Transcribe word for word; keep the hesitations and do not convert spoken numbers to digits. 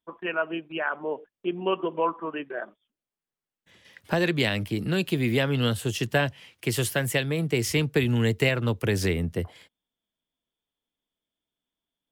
che la viviamo in modo molto diverso. Padre Bianchi, noi che viviamo in una società che sostanzialmente è sempre in un eterno presente,